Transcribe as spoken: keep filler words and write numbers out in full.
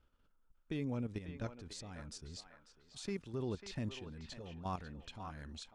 being one of the inductive sciences, received little attention until modern times.